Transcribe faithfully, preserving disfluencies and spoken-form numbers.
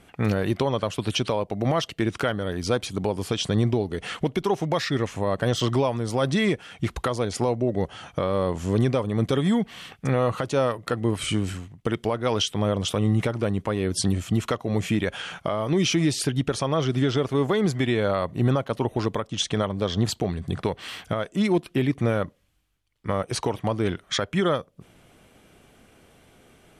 И то она там что-то читала по бумажке перед камерой, и запись была достаточно недолгой. Вот Петров и Баширов, конечно же, главные злодеи. Их показали, слава богу, в недавнем интервью. Хотя, как бы предполагалось, что, наверное, что они никогда не появятся ни в, ни в каком эфире. Ну, еще есть среди персонажей две жертвы в Эймсбери, имена которых уже практически, наверное, даже не вспомнит никто. И вот элитная эскорт-модель Шапира.